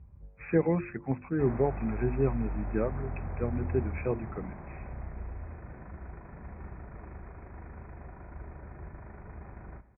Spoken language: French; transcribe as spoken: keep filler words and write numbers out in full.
Cerros est construit au bord d'une rivière navigable qui permettait de faire du commerce.